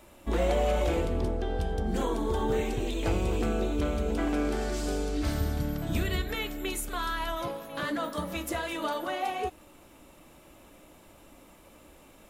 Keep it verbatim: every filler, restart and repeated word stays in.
way, no way. You didn't make me smile, I no go fi tell you away.